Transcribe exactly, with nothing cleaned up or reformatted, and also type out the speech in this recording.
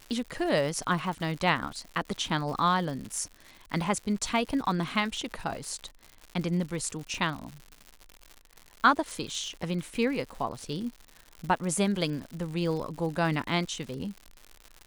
It occurs, I have no doubt, at the Channel Islands, and has been taken on the Hampshire coast and in the Bristol Channel. Other fish of inferior quality, but resembling the real Gorgona anchovy,